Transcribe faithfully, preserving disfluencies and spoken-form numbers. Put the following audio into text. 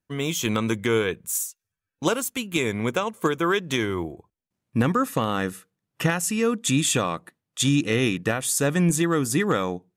Information on the goods. Let us begin without further ado. Number five. Casio G-Shock G A seven hundred